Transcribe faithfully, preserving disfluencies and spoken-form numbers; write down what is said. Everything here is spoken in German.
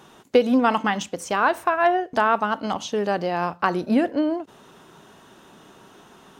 Berlin war nochmal ein Spezialfall. Da warten auch Schilder der Alliierten.